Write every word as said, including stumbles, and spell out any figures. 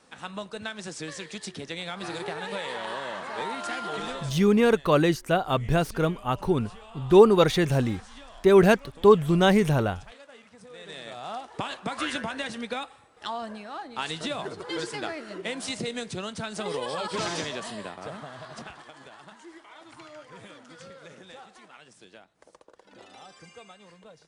한 번 끝나면서 슬슬 규칙 개정해 가면서 그렇게 하는 거예요. 잘 모르죠. ज्युनियर कॉलेजचा अभ्यासक्रम आखून दोन वर्षे झाली. तेवढ्यात तो जुनाही झाला. 박지희 씨 반대하십니까? 아니요, 아니죠. 아니죠? 그렇습니다. 엠씨 세 명 전원 찬성으로 결정해졌습니다. 규칙이 많아졌어요. 자, 금값 많이 오른 거 아시죠?